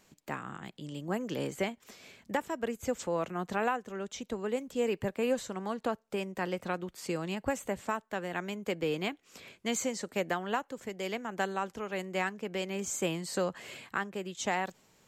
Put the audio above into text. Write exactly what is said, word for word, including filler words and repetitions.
in lingua inglese da Fabrizio Forno. Tra l'altro lo cito volentieri perché io sono molto attenta alle traduzioni e questa è fatta veramente bene, nel senso che da un lato fedele ma dall'altro rende anche bene il senso anche di certi